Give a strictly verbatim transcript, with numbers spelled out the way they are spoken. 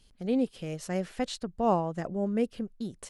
In any case, I have fetched a ball that will make him eat.